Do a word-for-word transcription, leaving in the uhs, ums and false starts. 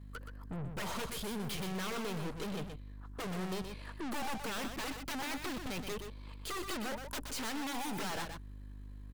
بہت ہی گھناؤنے ہوتے ہیں۔ انہوں نے گلوکار پر ٹماٹر پھینکے کیونکہ وہ اچھا نہیں گا رہا۔